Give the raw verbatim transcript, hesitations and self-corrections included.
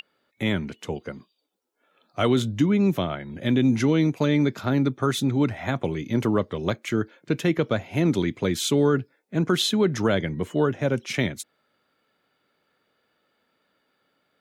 And Tolkien. I was doing fine and enjoying playing the kind of person who would happily interrupt a lecture to take up a handily placed sword and pursue a dragon before it had a chance.